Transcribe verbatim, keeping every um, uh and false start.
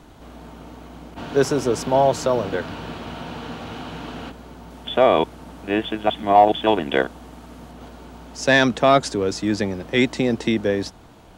This is a small cylinder. So, this is a small cylinder. Sam talks to us using an A T and T-based